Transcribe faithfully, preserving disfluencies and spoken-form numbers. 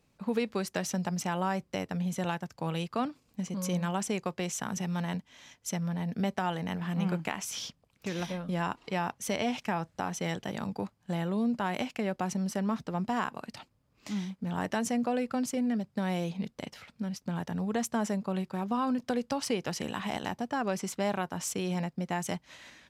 huvipuistoissa on tämmöisiä laitteita, mihin sä laitat kolikon. Ja sitten mm. siinä lasikopissa on semmoinen, semmoinen metallinen vähän mm. niin kuin käsi. Kyllä. Ja, ja se ehkä ottaa sieltä jonkun lelun tai ehkä jopa semmoisen mahtavan päävoiton. Mm. Me laitan sen kolikon sinne, että no ei, nyt ei tullut. No niin sitten mä laitan uudestaan sen kolikon ja vau, nyt oli tosi tosi lähellä. Ja tätä voi siis verrata siihen, että mitä se